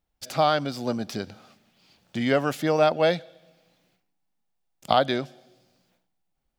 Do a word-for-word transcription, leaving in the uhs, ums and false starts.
Time is limited. Do you ever feel that way? I do.